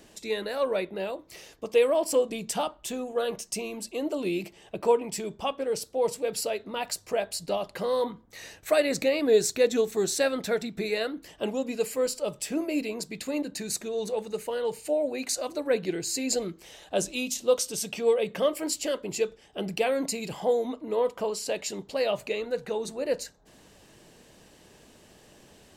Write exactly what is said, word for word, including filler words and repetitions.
D N L right now, but they are also the top two ranked teams in the league, according to popular sports website max preps dot com. Friday's game is scheduled for seven thirty p.m. and will be the first of two meetings between the two schools over the final four weeks of the regular season, as each looks to secure a conference championship and the guaranteed home North Coast section playoff game that goes with it.